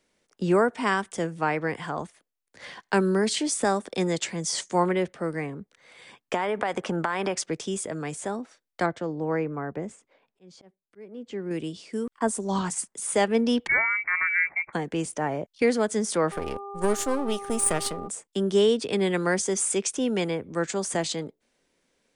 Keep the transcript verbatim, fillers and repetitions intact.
your path to vibrant health. Immerse yourself in the transformative program, guided by the combined expertise of myself, Doctor Lori Marbas, and Chef Brittany Giroudi, who has lost seventy pounds plant-based diet. Here's what's in store for you. Virtual weekly sessions. Engage in an immersive sixty minute virtual session